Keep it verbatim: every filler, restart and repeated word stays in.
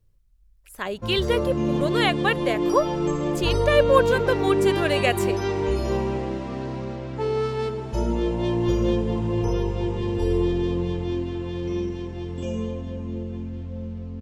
সাইকেলটা কি পুরনো একবার দেখো, চেনটাই পর্যন্ত মরচে ধরে গেছে।